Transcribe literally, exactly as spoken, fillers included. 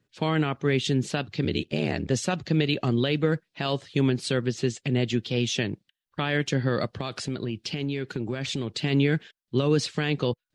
Foreign Operations Subcommittee and the Subcommittee on Labor, Health, Human Services, and Education. Prior to her approximately ten-year congressional tenure, Lois Frankel